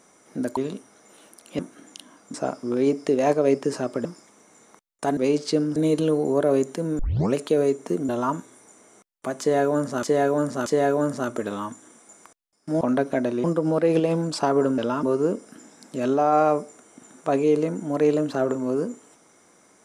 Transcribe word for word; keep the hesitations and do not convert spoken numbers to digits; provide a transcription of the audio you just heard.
இந்த கோயில் வைத்து வேக வைத்து சாப்பிடும். தன் வெயிச்சும் நீரில் ஊற வைத்து முளைக்க வைத்து விடலாம். பச்சையாகவும் பச்சையாகவும் பச்சையாகவும் சாப்பிடலாம். கொண்டக்கடலை மூன்று முறைகளையும் சாப்பிடும் போது எல்லா வகையிலும் முறையிலும் சாப்பிடும்போது